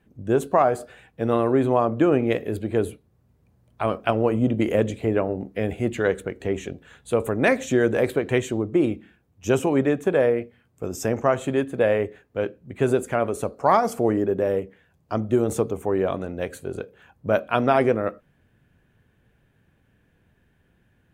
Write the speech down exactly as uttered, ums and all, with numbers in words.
this price. And the only reason why I'm doing it is because I, I want you to be educated on and hit your expectation. So for next year, the expectation would be just what we did today for the same price you did today, but because it's kind of a surprise for you today, I'm doing something for you on the next visit. But I'm not gonna